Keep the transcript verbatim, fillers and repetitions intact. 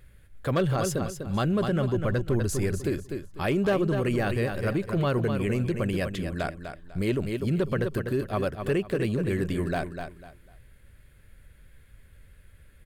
கமல்ஹாசன் மன்மதன் அம்பு படத்தோடு சேர்த்து ஐந்தாவது முறையாக ரவிக்குமாருடன் இணைந்து பணியாற்றியுள்ளார். மேலும் இந்த படத்துக்கு அவர் திரைக்கதையும் எழுதியுள்ளார்.